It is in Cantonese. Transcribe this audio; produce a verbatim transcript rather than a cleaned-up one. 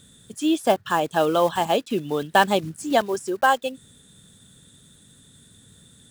知石排頭路係喺屯門，但係唔知有冇小巴經